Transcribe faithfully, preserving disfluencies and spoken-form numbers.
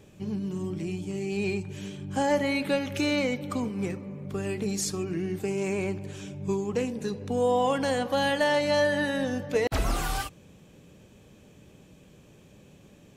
நுளியை அறைகள் கேட்கும் எப்படி சொல்வேன் உடைந்து போன வளையல்